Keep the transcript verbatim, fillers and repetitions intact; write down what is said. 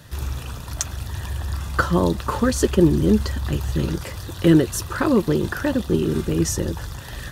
called Corsican mint, I think, and it's probably incredibly invasive.